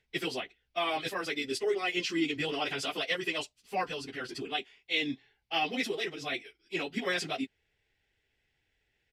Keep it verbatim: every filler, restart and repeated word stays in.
It feels like, um, as far as like the, the storyline, intrigue, and build and all that kind of stuff. I feel like everything else far pales in comparison to it. Like, and um, we'll get to it later, but it's like, you know, people are asking about the